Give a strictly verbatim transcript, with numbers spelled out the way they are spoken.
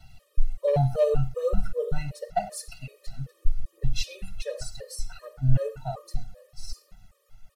Although both were later executed, the Chief Justice had no part in this.